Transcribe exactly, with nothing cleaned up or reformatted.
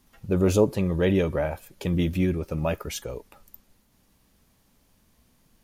The resulting radiograph can be viewed with a microscope.